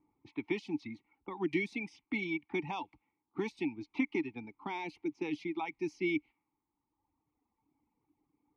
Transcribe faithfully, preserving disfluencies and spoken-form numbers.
deficiencies, but reducing speed could help. Kristen was ticketed in the crash, but says she'd like to see